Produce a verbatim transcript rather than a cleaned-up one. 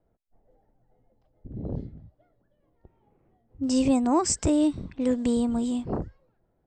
девяностые любимые.